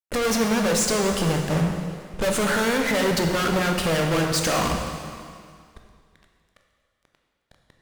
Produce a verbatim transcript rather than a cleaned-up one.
There was her mother still looking at them, but for her, Harry did not now care one straw.